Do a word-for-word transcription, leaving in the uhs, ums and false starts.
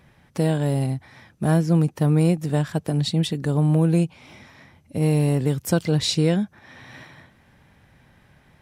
יותר מאז ומתמיד, ואחת האנשים שגרמו לי לרצות לשיר.